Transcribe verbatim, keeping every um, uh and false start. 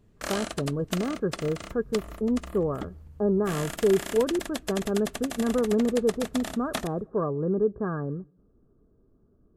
Fashion with mattresses purchased in-store. And now save forty percent on the Sleep Number limited edition smart bed for a limited time.